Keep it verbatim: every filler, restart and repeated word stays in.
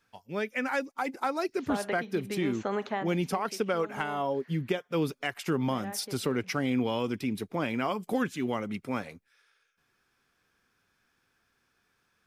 Like, and I, I, I like the perspective too, when he talks about how you get those extra months to sort of train while other teams are playing. Now, of course you want to be playing.